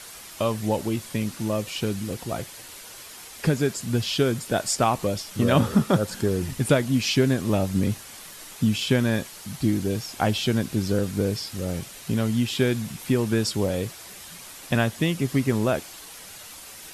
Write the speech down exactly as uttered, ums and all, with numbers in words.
of what we think love should look like. Because it's the shoulds that stop us, you right. know? That's good. It's like, you shouldn't love me. You shouldn't do this. I shouldn't deserve this. Right. You know, you should feel this way. And I think if we can let